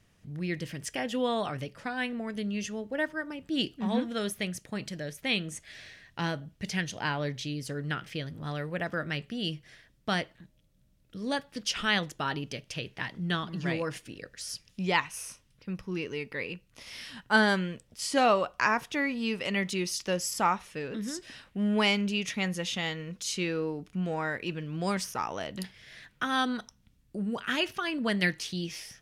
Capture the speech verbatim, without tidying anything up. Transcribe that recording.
weird different schedule? Are they crying more than usual? Whatever it might be. Mm-hmm. All of those things point to those things, uh, potential allergies or not feeling well or whatever it might be. But let the child's body dictate that, not right. your fears. Yes. Completely agree. Um, so after you've introduced those soft foods, mm-hmm. when do you transition to more, even more solid? Um, I find when their teeth